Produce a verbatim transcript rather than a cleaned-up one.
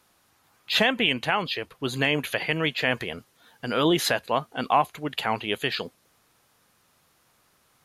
Champion Township was named for Henry Champion, an early settler and afterward county official.